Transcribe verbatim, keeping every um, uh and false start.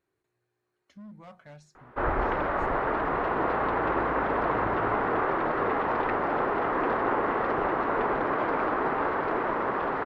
Two workers in blue shirts.